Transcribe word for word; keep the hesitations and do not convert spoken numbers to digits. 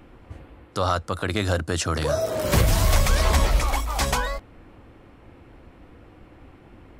तो हाथ पकड़ के घर पे छोड़ेगा।